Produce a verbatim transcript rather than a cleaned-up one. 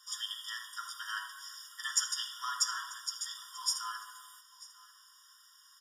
And again, it comes back, and ends up taking my time, ends up taking Will's time.